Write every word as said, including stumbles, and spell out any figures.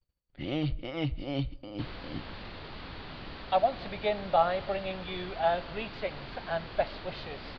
I want to begin by bringing you uh, greetings and best wishes